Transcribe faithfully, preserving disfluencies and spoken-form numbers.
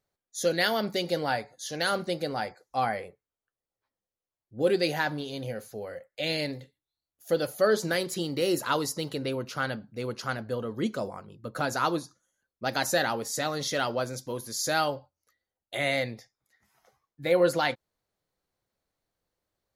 So now I'm thinking like, so now I'm thinking like, all right, what do they have me in here for? And for the first nineteen days, I was thinking they were trying to, they were trying to build a RICO on me because I was, like I said, I was selling shit I wasn't supposed to sell. And they was like,